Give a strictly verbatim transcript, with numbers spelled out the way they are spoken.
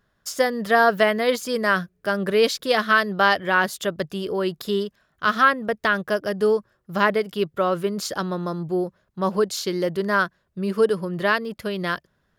ꯆꯟꯗ꯭ꯔ ꯕꯦꯅꯔꯖꯤꯅ ꯀꯪꯒ꯭ꯔꯦꯁꯀꯤ ꯑꯍꯥꯟꯕ ꯔꯥꯁꯇ꯭ꯔꯄꯇꯤ ꯑꯣꯏꯈꯤ, ꯑꯍꯥꯟꯕ ꯇꯥꯡꯀꯛ ꯑꯗꯨ ꯚꯥꯔꯠꯀꯤ ꯄ꯭ꯔꯣꯚꯤꯟꯁ ꯑꯃꯃꯝꯕꯨ ꯃꯍꯨꯠ ꯁꯤꯜꯂꯗꯨꯅ ꯃꯤꯍꯨꯠ ꯍꯨꯝꯗ꯭ꯔꯥꯅꯤꯊꯣꯢꯅ